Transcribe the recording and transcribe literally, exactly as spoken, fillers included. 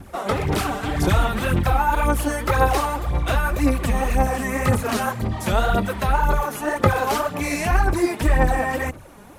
चांद तारों से कहो अभी ठहरे जरा, चांद तारों से कहो कि अभी ठहरे।